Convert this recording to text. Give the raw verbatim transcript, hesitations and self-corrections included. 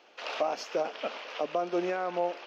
Basta, abbandoniamo